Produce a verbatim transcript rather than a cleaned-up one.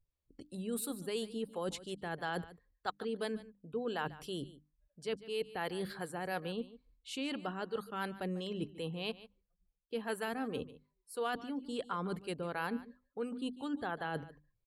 یوسف زئی کی فوج کی تعداد تقریباً دو لاکھ تھی، جبکہ تاریخ ہزارہ میں شیر بہادر خان پنی لکھتے ہیں کہ ہزارہ میں سواتیوں کی آمد کے دوران ان کی کل تعداد